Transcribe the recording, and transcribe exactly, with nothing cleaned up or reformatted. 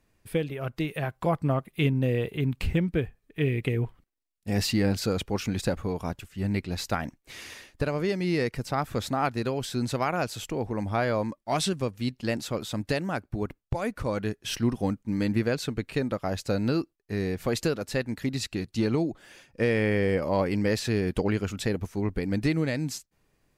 tilfældig, og det er godt nok en, øh, en kæmpe øh, gave. Jeg siger altså sportsjournalist her på Radio fire, Niklas Stein. Da der var V M i Katar for snart et år siden, så var der altså stor hurlumhej om også hvorvidt landshold som Danmark burde boykotte slutrunden, men vi valgte som bekendt at rejse derned øh, for i stedet at tage den kritiske dialog øh, og en masse dårlige resultater på fodboldbanen. Men det er nu en anden